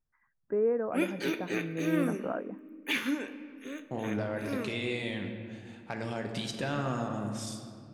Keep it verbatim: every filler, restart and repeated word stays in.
pero a los artistas menos todavía. Oh, la verdad que a los artistas